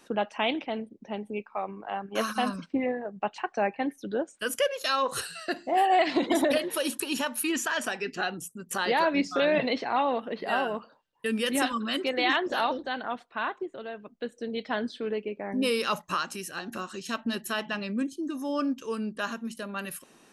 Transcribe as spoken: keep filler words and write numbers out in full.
zu Lateintänzen gekommen. Ähm, jetzt tanze ich viel Bachata. Kennst du das? Das kenne ich auch. Hey. Ich, kenn, ich, ich habe viel Salsa getanzt eine Zeit. Ja, wie schön. Ich auch. Ich ja. auch. Und jetzt wie im Moment gelernt auch dann auf Partys oder bist du in die Tanzschule gegangen? Nee, auf Partys einfach. Ich habe eine Zeit lang in München gewohnt und da hat mich dann meine